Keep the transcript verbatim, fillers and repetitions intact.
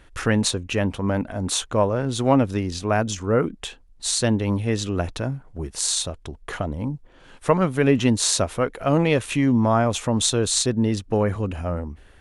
prince of gentlemen and scholars, one of these lads wrote, sending his letter, with subtle cunning, from a village in Suffolk, only a few miles from Sir Sidney's boyhood home.